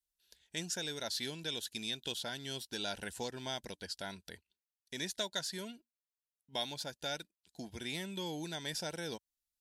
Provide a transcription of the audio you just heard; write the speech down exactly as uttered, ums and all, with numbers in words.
en celebración de los quinientos años de la Reforma Protestante. En esta ocasión vamos a estar cubriendo una mesa redonda